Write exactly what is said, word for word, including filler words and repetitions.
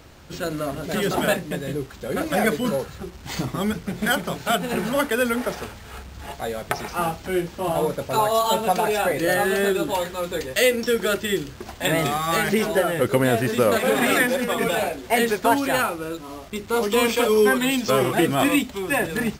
Känner han med. Men det luktar ju jävligt gott. Ja, men ät då. Ät. Smaka, det är lugnt alltså. Ja, jag är precis. Ah, fy fan. Jag åter på lax. En tugga till. En sista nu. Kom igen, sista. En stor jävel. Hitta stor. Drick det, drick det.